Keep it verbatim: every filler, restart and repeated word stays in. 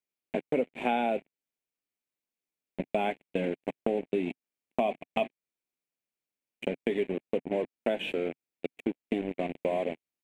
I put a pad back there to hold the top up, which I figured would put more pressure, the two pins on the bottom,